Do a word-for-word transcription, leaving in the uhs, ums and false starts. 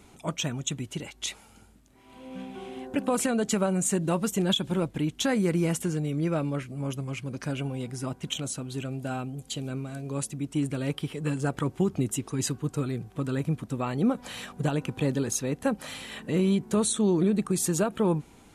O čemu će biti reči? Pretpostavljam da će vam se dopasti naša prva priča, jer jeste zanimljiva, možda možemo da kažemo i egzotična, s obzirom da će nam gosti biti iz dalekih, da zapravo putnici koji su putovali po dalekim putovanjima u daleke predele sveta. I to su ljudi koji se zapravo